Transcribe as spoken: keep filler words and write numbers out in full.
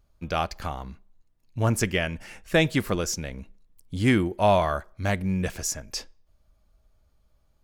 dot com. Once again, thank you for listening. You are magnificent.